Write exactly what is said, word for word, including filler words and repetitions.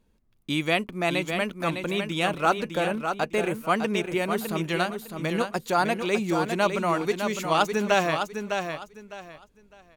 Event management company ਦੀਆਂ ਰੱਦ ਕਰਨ ਅਤੇ ਰਿਫੰਡ ਨੀਤੀਆਂ ਨੂੰ ਸਮਝਣਾ ਮੈਨੂੰ ਅਚਾਨਕ ਲਈ ਯੋਜਨਾ ਬਣਾਉਣ ਵਿੱਚ ਵਿਸ਼ਵਾਸ ਦਿੰਦਾ ਹੈ।